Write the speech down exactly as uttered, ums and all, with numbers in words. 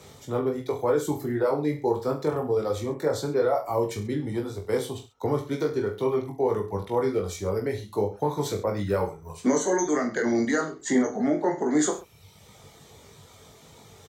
Nacional Benito Juárez sufrirá una importante remodelación que ascenderá a ocho mil millones de pesos, como explica el director del Grupo Aeroportuario de la Ciudad de México, Juan José Padilla Olmos. No solo durante el Mundial, sino como un compromiso